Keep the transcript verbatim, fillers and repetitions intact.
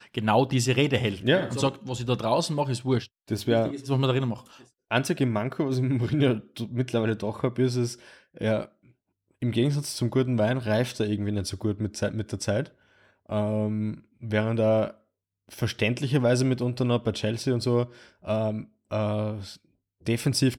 genau diese Rede hält ja. und sagt, was ich da draußen mache, ist wurscht. Das wäre das, was man da drinnen macht. Einzige Manko, was ich mit Mourinho mittlerweile doch habe, ist es, er im Gegensatz zum guten Wein reift er irgendwie nicht so gut mit, Zeit, mit der Zeit. Ähm, während er verständlicherweise mitunter noch bei Chelsea und so ähm, äh, defensiv